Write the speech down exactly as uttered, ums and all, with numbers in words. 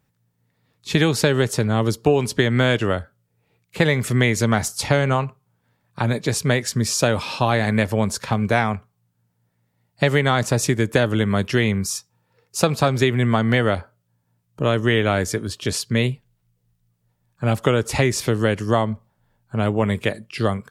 She'd also written, I was born to be a murderer. Killing for me is a mass turn on, and it just makes me so high I never want to come down. Every night I see the devil in my dreams, sometimes even in my mirror, but I realise it was just me. And I've got a taste for red rum, and I want to get drunk.